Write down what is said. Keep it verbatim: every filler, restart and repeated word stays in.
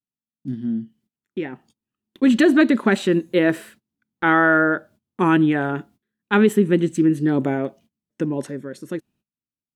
Mm-hmm. Yeah. Which does beg the question if our Anya, obviously Vengeance Demons know about the multiverse. It's like,